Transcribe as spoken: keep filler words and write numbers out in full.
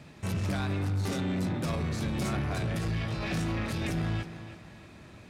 Cats and dogs in the hay.